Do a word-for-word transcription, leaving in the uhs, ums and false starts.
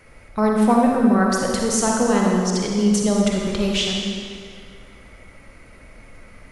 Our informant remarks that to a psychoanalyst it needs no interpretation.